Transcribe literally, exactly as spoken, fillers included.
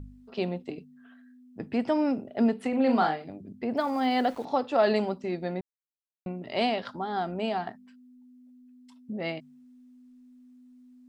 מתחבקים איתי, ופתאום הם מציעים לי מים, ופתאום לקוחות שואלים אותי, ומתאים, איך, מה, מי את? ו...